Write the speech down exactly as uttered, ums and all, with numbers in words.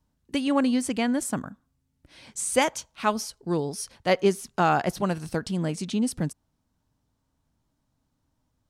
that you want to use again this summer. Set house rules. That is, uh, it's one of the thirteen Lazy Genius principles.